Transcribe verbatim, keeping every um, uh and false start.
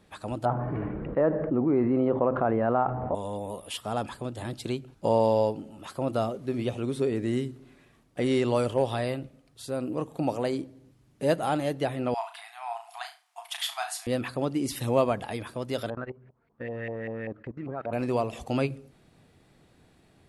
maxkamadda eed lagu eedeynayay qolo kaaliyaala oo shaqaalaha maxkamadda ahaan jiray oo maxkamadda dambiga lagu soo eedeeyay ayay lawyer roo hayeen sidaan markuu ku maqlay eed aan eed yahay waa keenay oo maqlay objection baa sameeyay maxkamadda isfahwa baa dhacay maxkamadda qaranadii ee kadib markaa qaranadii waa la xukumay